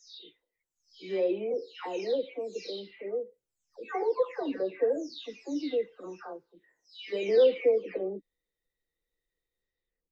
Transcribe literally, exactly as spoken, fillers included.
E aí, aí eu tinha que preencher. Isso é uma questão, preencher, que tudo isso não faço. E aí eu tinha que preencher.